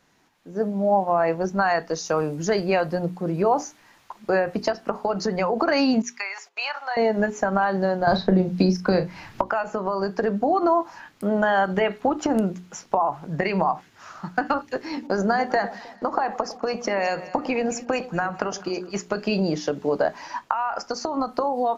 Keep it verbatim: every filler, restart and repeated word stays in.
зимова, і ви знаєте, що вже є один курйоз. Під час проходження української збірної національної нашої олімпійської показували трибуну, де Путін спав, дрімав. Ви знаєте, ну хай поспить, поки він спить, нам трошки і спокійніше буде. А стосовно того,